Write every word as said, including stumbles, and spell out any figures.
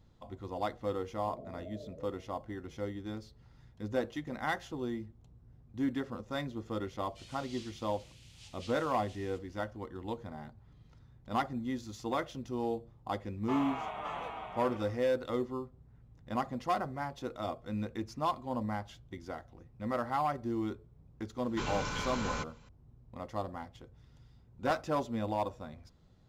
because I like Photoshop and I use some Photoshop here to show you this, is that you can actually do different things with Photoshop to kind of give yourself a better idea of exactly what you're looking at. And I can use the selection tool, I can move part of the head over, and I can try to match it up, and it's not going to match exactly. No matter how I do it, it's going to be off somewhere when I try to match it. That tells me a lot of things.